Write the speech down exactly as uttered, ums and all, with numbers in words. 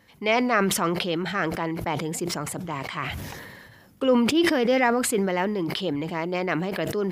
แนะนำสองเข็มห่างกัน แปดถึงสิบสอง สัปดาห์ค่ะกลุ่มที่เคยได้รับวัคซีนมาแล้วหนึ่งเข็มนะคะแนะนำให้กระตุ้น